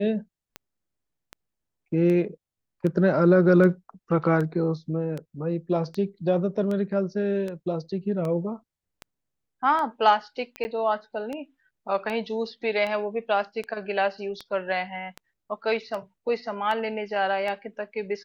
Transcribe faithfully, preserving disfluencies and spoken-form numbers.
कि कितने अलग अलग प्रकार के उसमें भाई प्लास्टिक, ज्यादातर मेरे ख्याल से प्लास्टिक ही रहा होगा। हाँ, प्लास्टिक के जो आजकल नहीं, अ, कहीं जूस पी रहे हैं वो भी प्लास्टिक का गिलास यूज कर रहे हैं। और कोई सम, कोई सामान लेने जा रहा है, या कि तक कि